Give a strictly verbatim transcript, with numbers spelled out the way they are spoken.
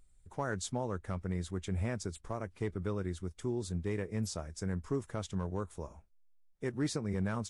Acquired smaller companies which enhance its product capabilities with tools and data insights and improve customer workflow. It recently announced